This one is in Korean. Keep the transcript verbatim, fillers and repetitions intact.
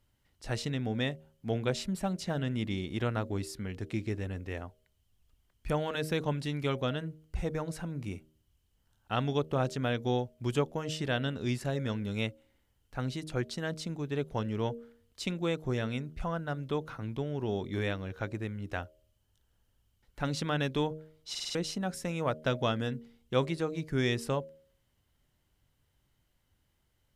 자신의 몸에 뭔가 심상치 않은 일이 일어나고 있음을 느끼게 되는데요. 병원에서의 검진 결과는 폐병 삼 기. 아무것도 하지 말고 무조건 쉬라는 의사의 명령에 당시 절친한 친구들의 권유로 친구의 고향인 평안남도 강동으로 요양을 가게 됩니다. 당시만 해도 신학생이 왔다고 하면 여기저기 교회에서